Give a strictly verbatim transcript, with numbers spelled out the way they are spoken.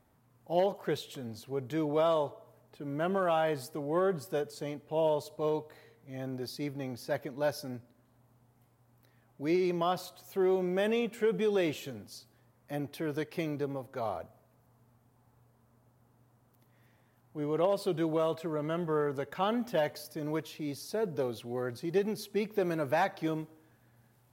All Christians would do well to memorize the words that Saint Paul spoke in this evening's second lesson. We must, through many tribulations, enter the kingdom of God. We would also do well to remember the context in which he said those words. He didn't speak them in a vacuum.